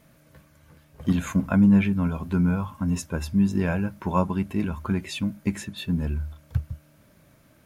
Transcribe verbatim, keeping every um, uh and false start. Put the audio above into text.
Ils font aménager dans leur demeure un espace muséal pour abriter leur collection exceptionnelle.